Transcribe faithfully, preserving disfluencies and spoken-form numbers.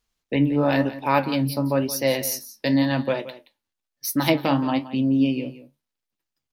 When you are at a party and somebody says banana bread, a sniper might be near you.